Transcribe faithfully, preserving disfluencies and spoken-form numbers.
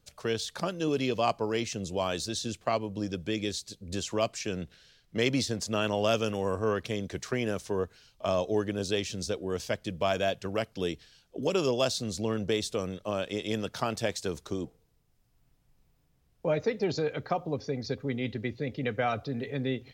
Chris, continuity of operations-wise, this is probably the biggest disruption maybe since nine eleven or Hurricane Katrina for uh, organizations that were affected by that directly. What are the lessons learned based on uh, in the context of COOP? Well, I think there's a, a couple of things that we need to be thinking about. And, and the,